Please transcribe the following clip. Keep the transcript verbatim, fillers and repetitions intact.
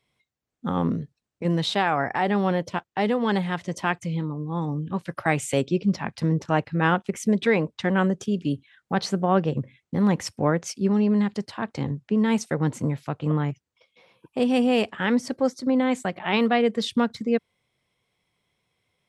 um, in the shower. I don't want to talk. I don't want to have to talk to him alone. Oh, for Christ's sake, you can talk to him until I come out, fix him a drink, turn on the T V, watch the ball game. Men like sports. You won't even have to talk to him. Be nice for once in your fucking life. Hey, hey, hey, I'm supposed to be nice. Like I invited the schmuck to the